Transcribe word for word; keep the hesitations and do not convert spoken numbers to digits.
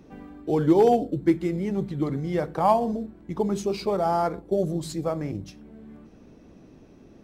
Olhou o pequenino que dormia calmo e começou a chorar convulsivamente.